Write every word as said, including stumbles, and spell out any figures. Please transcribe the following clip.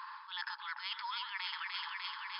உலக கொள்கை தோல்வியடைந்து